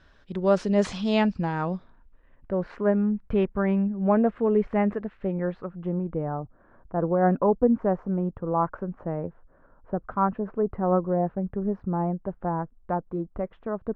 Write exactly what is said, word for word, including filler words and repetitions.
It was in his hand now, those slim, tapering, wonderfully sensitive fingers of Jimmie Dale that were an open sesame to locks and safe, subconsciously telegraphing to his mind the fact that the texture of the